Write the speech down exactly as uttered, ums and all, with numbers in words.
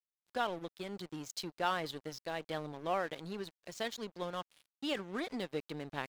got to look into these two guys with this guy, Della Millard, and he was essentially blown off. He had written a victim impact